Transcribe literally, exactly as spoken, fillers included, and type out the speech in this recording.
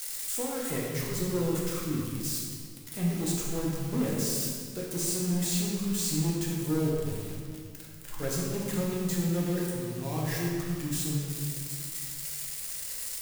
Far ahead was a row of trees, and it was toward this that the Sanusian proceeded to roleplay, presently coming to another nausea-producing